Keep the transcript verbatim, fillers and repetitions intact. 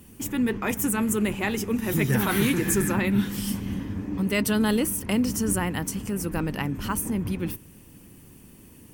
Ich bin mit euch zusammen so eine herrlich unperfekte ja. Familie zu sein. Und der Journalist endete seinen Artikel sogar mit einem passenden Bibel...